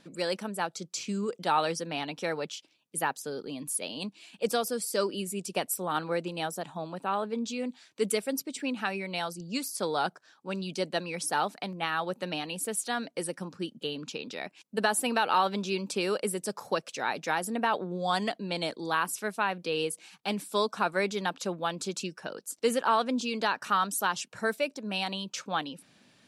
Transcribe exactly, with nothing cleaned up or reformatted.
It really comes out to two dollars a manicure, which is absolutely insane. It's also so easy to get salon-worthy nails at home with Olive and June. The difference between how your nails used to look when you did them yourself and now with the Mani system is a complete game changer. The best thing about Olive and June too is it's a quick dry. Dries in about one minute, lasts for five days, and full coverage in up to one to two coats. Visit olive and june dot com slash perfect mani twenty.